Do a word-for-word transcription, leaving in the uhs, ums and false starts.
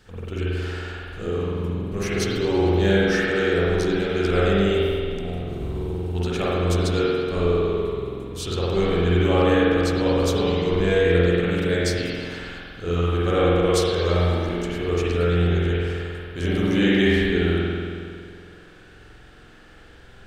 Protože uh, prošli si to hodně, už na podzim měli zranění. Od začátku měsíce uh, se zapojil individuálně, pracoval, pracoval výborně i na těch prvních trénincích. Uh, vypadal, vypadal skvěle, už přišlo další zranění, takže věřím tomu, že i když